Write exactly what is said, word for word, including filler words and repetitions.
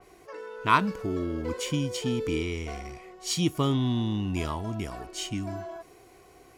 南浦凄凄别，西风袅袅秋。